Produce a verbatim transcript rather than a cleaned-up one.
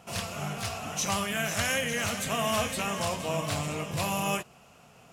جای هیئتاتم آقا پای